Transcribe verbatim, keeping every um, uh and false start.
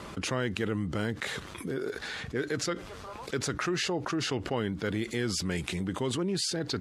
Try and get him back. It's a it's a crucial, crucial point that he is making, because when you set a